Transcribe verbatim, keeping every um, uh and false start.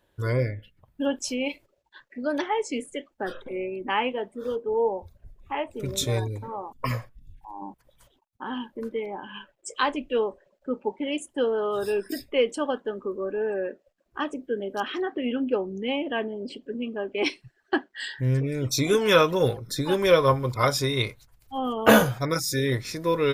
네. 그렇지. 그거는 할 수 있을 것 같아. 나이가 들어도 할 수 있는 그치. 거라서. 어, 아, 근데, 아, 아직도 그 버킷리스트를 그때 적었던 그거를 아직도 내가 하나도 이런 게 없네? 라는 싶은 생각에. 음, 지금이라도, 지금이라도 한번 다시 어, 하나씩 시도를